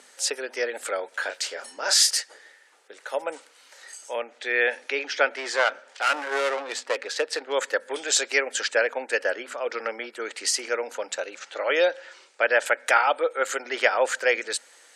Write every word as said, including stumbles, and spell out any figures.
Sekretärin Frau Katja Mast. Willkommen. Und äh, Gegenstand dieser Anhörung ist der Gesetzentwurf der Bundesregierung zur Stärkung der Tarifautonomie durch die Sicherung von Tariftreue bei der Vergabe öffentlicher Aufträge des